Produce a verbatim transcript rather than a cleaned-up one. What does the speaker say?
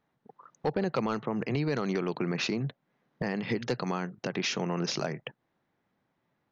Open a command prompt anywhere on your local machine and hit the command that is shown on the slide.